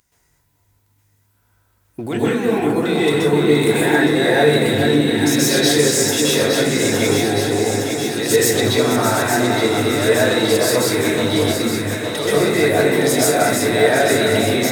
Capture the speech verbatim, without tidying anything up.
Gulɗum ɓurɗe towɗe hannde yareede hannde Celsius cappanɗe jeego lesɗe jemma hannde yareede sofre ɗiɗi towɗe alkamisa nde yareede